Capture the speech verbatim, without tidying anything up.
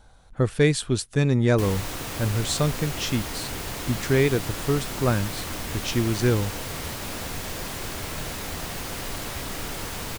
Her face was thin and yellow, and her sunken cheeks betrayed at the first glance that she was ill.